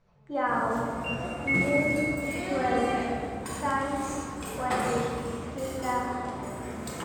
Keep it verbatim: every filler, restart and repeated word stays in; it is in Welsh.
Iawn. Un, dwy, llais, wedi, gyda.